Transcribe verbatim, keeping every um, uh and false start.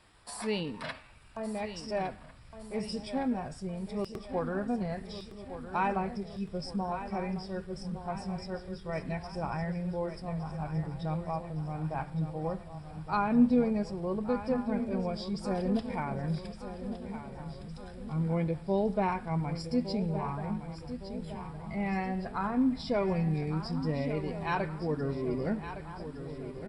seam. My next step is to trim that seam to a quarter of an inch. I like to keep a small cutting surface and pressing surface right next to the ironing board so I'm not having to jump up and run back and forth. I'm doing this a little bit different than what she said in the pattern. I'm going to fold back on my stitching line, and I'm showing you today the add a quarter ruler.